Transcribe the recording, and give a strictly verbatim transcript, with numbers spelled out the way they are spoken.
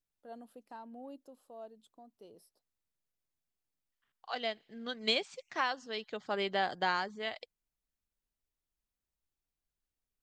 para não ficar muito fora de contexto. Olha, no- nesse caso aí que eu falei da, da Ásia,